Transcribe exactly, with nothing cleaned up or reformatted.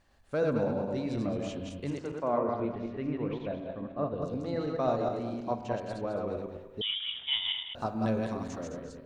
Furthermore, these emotions, insofar as we distinguish them from others merely by the object's wherewith, have no contraries.